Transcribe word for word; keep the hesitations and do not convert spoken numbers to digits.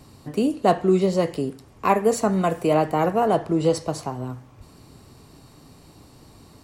La pluja és aquí. Arc de Sant Martí a la tarda, la pluja és passada.